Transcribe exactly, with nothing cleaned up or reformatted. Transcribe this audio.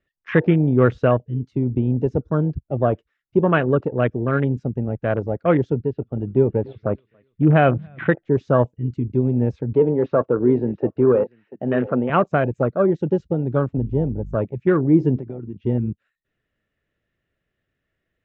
tricking yourself into being disciplined. Of like, people might look at like learning something like that as like, oh, you're so disciplined to do it, but it's just like you have tricked yourself into doing this or giving yourself the reason to do it. And then from the outside, it's like, oh, you're so disciplined to go from the gym. But it's like, if your reason to go to the gym